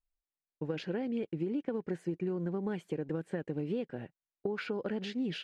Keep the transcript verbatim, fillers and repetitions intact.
В ашраме великого просветленного мастера двадцатого века Ошо Раджниш